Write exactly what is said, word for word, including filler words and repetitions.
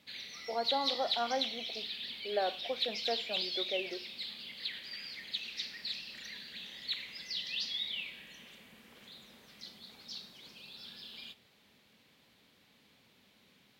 pour atteindre Harajuku, la prochaine station du Tōkaidō.